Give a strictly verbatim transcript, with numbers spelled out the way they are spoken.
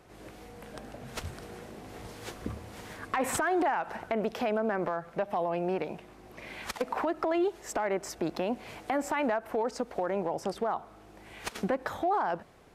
I signed up and became a member the following meeting. I quickly started speaking and signed up for supporting roles as well. The club